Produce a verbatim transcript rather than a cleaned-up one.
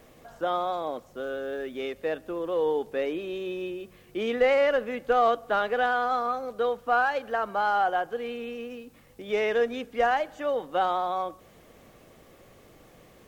Sans y faire tour au pays, il est revu tout en grand, au faille de la maladrie, il est renifié de chauvin.